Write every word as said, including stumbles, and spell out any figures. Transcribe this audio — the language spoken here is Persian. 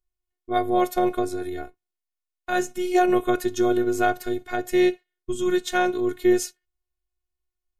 و وارتان کازاریان. از دیگر نکات جالب ضبط‌های پته حضور چند ارکستر